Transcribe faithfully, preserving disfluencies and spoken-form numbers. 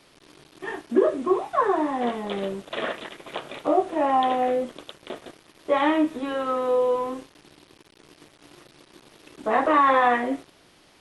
Good boy. Okay. Thank you. Bye-bye.